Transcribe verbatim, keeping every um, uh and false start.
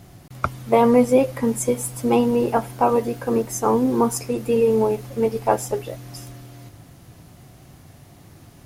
Their music consists mainly of parody comic songs, mostly dealing with medical subjects.